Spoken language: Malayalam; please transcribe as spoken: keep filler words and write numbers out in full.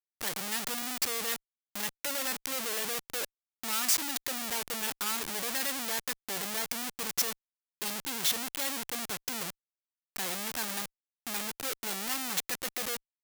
കഠിനാധ്വാനം ചെയ്ത് നട്ടുവളർത്തിയ വിളകൾക്ക് നാശനഷ്ടമുണ്ടാക്കുന്ന ആ ഇടതടവില്ലാത്ത കൊടുങ്കാറ്റിനെക്കുറിച്ച് എനിക്ക് വിഷമിക്കാതിരിക്കാൻ പറ്റില്ല. കഴിഞ്ഞ തവണ നമുക്ക് എല്ലാം നഷ്ടപ്പെട്ടത്